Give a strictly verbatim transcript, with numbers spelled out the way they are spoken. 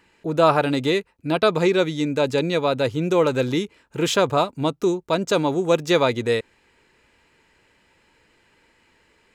ಉದಾಹರಣೆಗೆ, ನಟಭೈರವಿಯಿಂದ ಜನ್ಯವಾದ ಹಿಂದೋಳದಲ್ಲಿ ಋಷಭ ಮತ್ತು ಪಂಚಮವು ವರ್ಜ್ಯವಾಗಿದೆ.